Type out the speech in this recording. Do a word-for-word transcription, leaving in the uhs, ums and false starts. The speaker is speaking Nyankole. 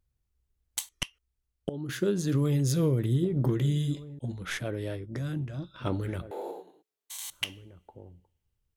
Omushozi Rwenzori guri omu sharo ya Uganda hamwe na Congo.